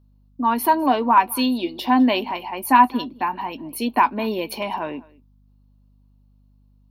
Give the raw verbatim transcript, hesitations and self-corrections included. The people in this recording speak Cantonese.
外甥女話知原昌利係喺沙田，但係唔知搭咩嘢車去。